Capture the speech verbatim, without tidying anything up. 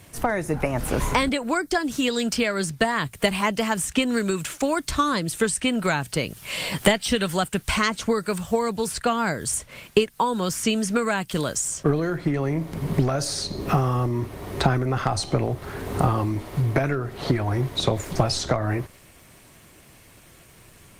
as far as advances. And it worked on healing Tiara's back that had to have skin removed four times for skin grafting. That should have left a patchwork of horrible scars. It almost seems miraculous. Earlier healing, less um, time in the hospital, um, better healing, so less scarring.